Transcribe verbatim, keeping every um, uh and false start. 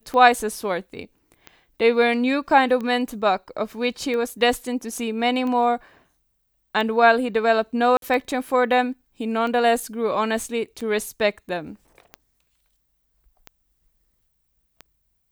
twice as swarthy. They were a new kind of mentebuck, of which he was destined to see many more, and while he developed no affection for them, he nonetheless grew honestly to respect them.